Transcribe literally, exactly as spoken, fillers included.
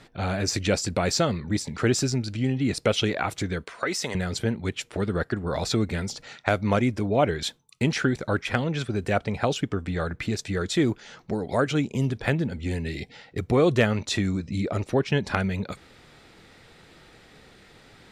uh, as suggested by some. Recent criticisms of Unity, especially after their pricing announcement, which for the record we're also against, have muddied the waters. In truth, our challenges with adapting Hellsweeper V R to P S V R two were largely independent of Unity. It boiled down to the unfortunate timing of